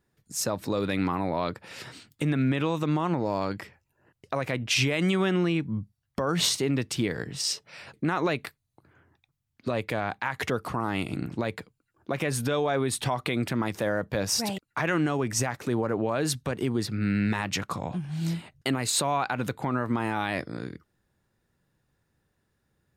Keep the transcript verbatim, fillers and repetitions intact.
self-loathing monologue. In the middle of the monologue, like I genuinely burst into tears, not like like uh, actor crying, like like as though I was talking to my therapist. Right. I don't know exactly what it was, but it was magical. Mm-hmm. And I saw out of the corner of my eye, uh,